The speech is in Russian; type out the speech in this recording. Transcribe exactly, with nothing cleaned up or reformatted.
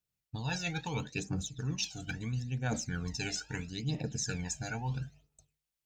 Малайзия готова к тесному сотрудничеству с другими делегациями в интересах проведения этой совместной работы.